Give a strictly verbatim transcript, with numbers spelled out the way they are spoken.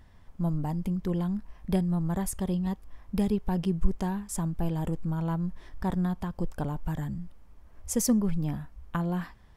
membanting tulang dan memeras keringat dari pagi buta sampai larut malam karena takut kelaparan. Sesungguhnya Allah